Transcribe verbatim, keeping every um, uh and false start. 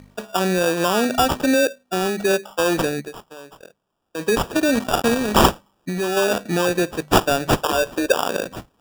on your line estimate and your closing disclosure. So this could increase your mortgage expense by a few dollars.